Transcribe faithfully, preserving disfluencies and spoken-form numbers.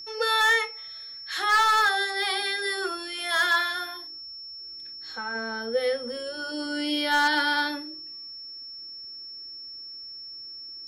my hallelujah, hallelujah.